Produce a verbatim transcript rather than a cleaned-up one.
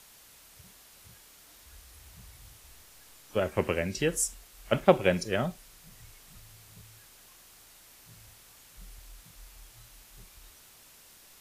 So, er verbrennt jetzt. Wann verbrennt er?